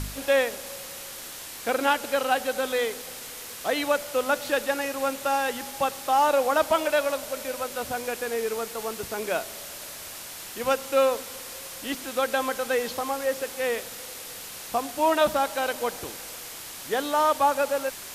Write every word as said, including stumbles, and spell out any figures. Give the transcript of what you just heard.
ಕರ್ನಾಟಕ ರಾಜ್ಯದಲ್ಲಿ ಐವತ್ತು ಲಕ್ಷ ಜನ ಇರುವಂತ ಇಪ್ಪತ್ತಾರು ಒಳಪಂಗಡಗಳನ್ನು ಕೊಟ್ಟಿರುವಂತ ಸಂಘಟನೆ ಇರುವಂತ ಒಂದು ಸಂಘ. ಇವತ್ತು ಇಷ್ಟು ದೊಡ್ಡ ಮಟ್ಟದ ಈ ಸಮಾವೇಶಕ್ಕೆ ಸಂಪೂರ್ಣ ಸಹಕಾರ ಕೊಟ್ಟು ಎಲ್ಲ ಭಾಗದಲ್ಲಿ